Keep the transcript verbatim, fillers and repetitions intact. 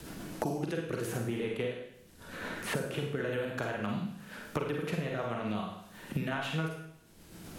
കൂടുതൽ പ്രതിസന്ധിയിലേക്ക്. സഖ്യം പിളരാൻ കാരണം പ്രതിപക്ഷ നേതാവാണെന്ന് നാഷണൽ